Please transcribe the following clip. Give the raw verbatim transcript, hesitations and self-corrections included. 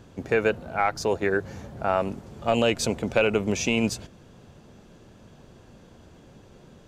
Pivot axle here. Um, unlike some competitive machines,